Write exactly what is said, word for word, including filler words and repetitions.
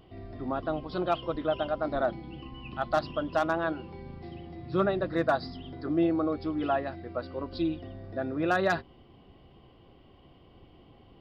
Dumateng Pusenkap Kodik Angkatan Darat atas pencanangan zona integritas demi menuju wilayah bebas korupsi dan wilayah